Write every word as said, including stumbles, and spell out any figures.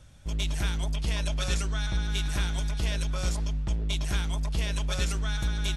Getting high off the cannabis, getting high off the cannabis, getting high off the cannabis, getting